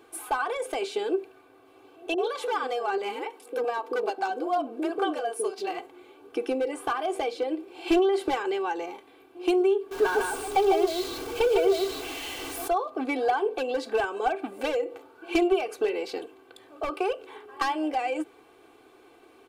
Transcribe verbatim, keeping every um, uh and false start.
सारे session English में आने वाले हैं। तो मैं आपको बता दूं, आप बिल्कुल गलत सोच रहे हैं, क्योंकि मेरे सारे सेशन इंग्लिश में आने वाले हैं। Hindi plus English, English. So we learn English grammar with Hindi explanation, okay? And guys,